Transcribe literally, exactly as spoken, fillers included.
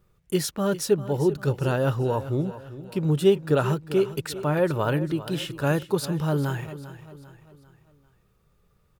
इस बात से बहुत घबराया हुआ हूँ कि मुझे एक ग्राहक के एक्सपायर्ड वारंटी की शिकायत को संभालना है।